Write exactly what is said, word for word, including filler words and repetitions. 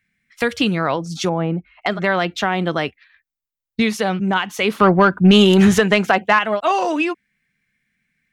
thirteen year olds join and they're like trying to like do some not safe for work memes and things like that. Or, oh, you